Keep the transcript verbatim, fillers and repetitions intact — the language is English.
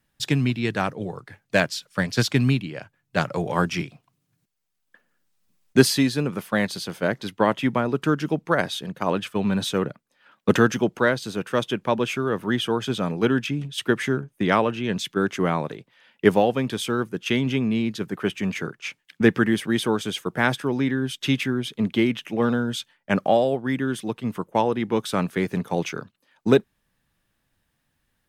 franciscan media dot org. That's franciscan media dot org. This season of The Francis Effect is brought to you by Liturgical Press in Collegeville, Minnesota. Liturgical Press is a trusted publisher of resources on liturgy, scripture, theology, and spirituality, evolving to serve the changing needs of the Christian church. They produce resources for pastoral leaders, teachers, engaged learners, and all readers looking for quality books on faith and culture. Lit